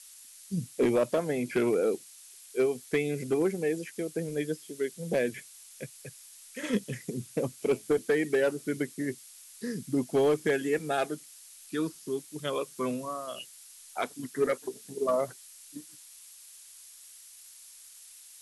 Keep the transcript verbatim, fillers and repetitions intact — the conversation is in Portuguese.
Exatamente. Eu, eu, eu tenho uns dois meses que eu terminei de assistir Breaking Bad. Então, pra você ter ideia assim, do, que, do quão assim, alienado que eu sou com relação à, à cultura popular.